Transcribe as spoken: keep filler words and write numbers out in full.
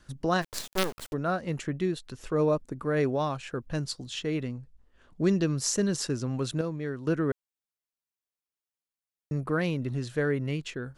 Black strokes were not introduced to throw up the gray wash or penciled shading. Wyndham's cynicism was no mere literary, ingrained in his very nature.